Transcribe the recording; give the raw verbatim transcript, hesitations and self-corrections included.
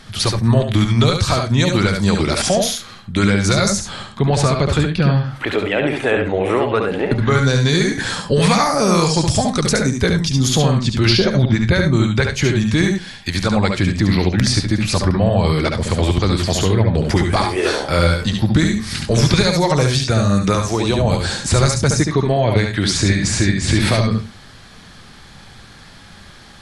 tout simplement de notre avenir, de l'avenir de la France, de l'Alsace. Comment ça va, Patrick ? Plutôt bien, Lifnel. Bonjour, bonne année. Bonne année. On va euh, reprendre comme ça des thèmes qui nous sont un petit peu chers ou des thèmes d'actualité. Évidemment, l'actualité aujourd'hui, c'était tout simplement euh, la conférence de presse de François Hollande. On ne pouvait pas euh, y couper. On voudrait avoir l'avis d'un, d'un voyant. Ça va se passer comment avec ces, ces, ces femmes ?